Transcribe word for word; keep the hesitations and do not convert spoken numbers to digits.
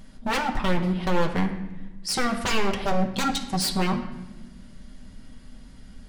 One party, however, soon followed him into the swamp.